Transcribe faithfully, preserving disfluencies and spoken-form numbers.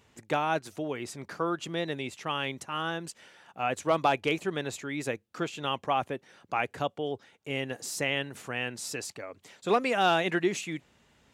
God's voice, encouragement in these trying times. Uh, it's run by Gaither Ministries, a Christian nonprofit by a couple in San Francisco. So let me uh, introduce you